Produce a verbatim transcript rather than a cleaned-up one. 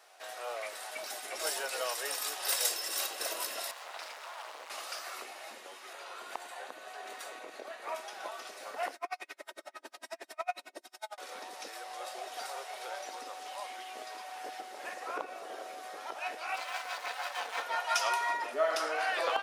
Uma generalmente